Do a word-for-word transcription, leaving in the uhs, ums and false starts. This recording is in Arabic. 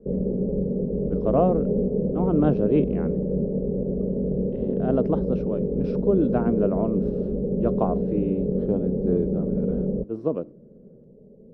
بقرار نوعا ما جريء يعني قالت لحظة شوي، مش كل داعم للعنف يقع في خانة دعم الإرهاب. بالضبط.